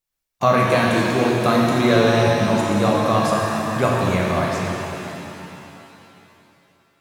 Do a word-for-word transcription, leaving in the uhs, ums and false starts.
Harri kääntyi puolittain Tulialle, nosti jalkaansa ja vieraisi.